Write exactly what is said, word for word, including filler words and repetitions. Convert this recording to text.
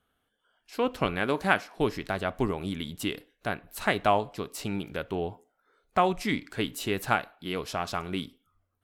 说 Tornado Cash 或许大家不容易理解，但菜刀就亲民得多。刀具可以切菜，也有杀伤力。